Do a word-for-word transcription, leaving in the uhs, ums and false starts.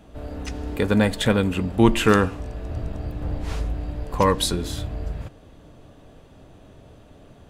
Get the next challenge, butcher corpses.